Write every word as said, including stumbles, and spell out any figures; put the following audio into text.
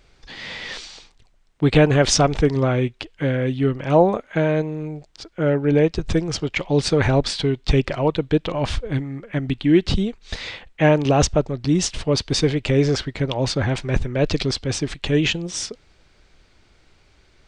We can have something like uh, U M L and uh, related things, which also helps to take out a bit of um, ambiguity. And last but not least, for specific cases, we can also have mathematical specifications